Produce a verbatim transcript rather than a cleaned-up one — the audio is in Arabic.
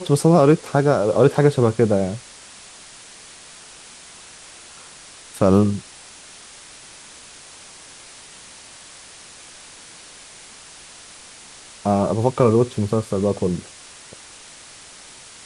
بس انا قريت حاجه قريت حاجه شبه كده يعني. فال آه بفكر الواتش المسلسل بقى كله.